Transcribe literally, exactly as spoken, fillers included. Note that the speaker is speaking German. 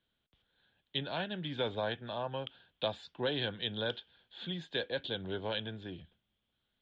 In einem dieser Seitenarme, das Graham Inlet, fließt der Atlin River in den See.